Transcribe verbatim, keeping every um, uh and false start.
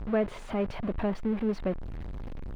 word to say to the person who was with